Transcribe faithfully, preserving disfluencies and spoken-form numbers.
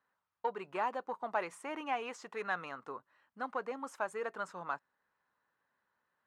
Obrigada por comparecerem a este treinamento. Não podemos fazer a transformação.